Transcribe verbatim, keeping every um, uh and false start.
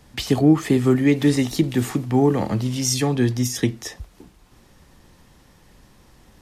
Pirou fait évoluer deux équipes de football en divisions de district.